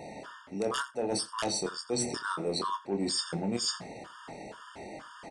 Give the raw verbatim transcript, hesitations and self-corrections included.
davant de les places destinades a la policia municipal.